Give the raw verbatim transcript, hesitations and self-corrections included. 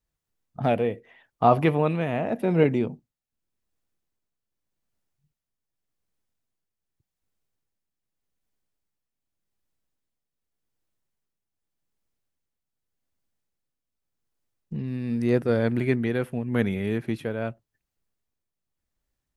अरे, आपके फोन में है एफएम रेडियो? हम्म ये तो है, लेकिन मेरे फोन में नहीं है ये फीचर यार।